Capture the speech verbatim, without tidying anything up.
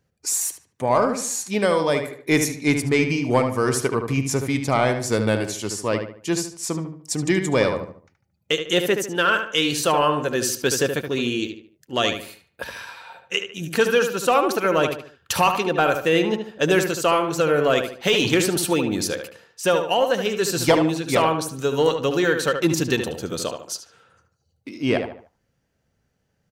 sparse, you know, like it's it's maybe one verse that repeats a few times, and then it's just like just some some dudes wailing. If it's not a song that is specifically like, because there's the songs that are like talking about a thing, and there's the songs that are like, hey, here's some swing music. So all the hey, this is swing yep, music yep. songs, the the lyrics are incidental to the songs. Yeah.